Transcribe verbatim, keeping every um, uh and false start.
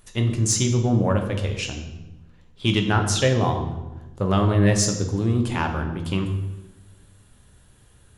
inconceivable mortification. He did not stay long. The loneliness of the gloomy cavern became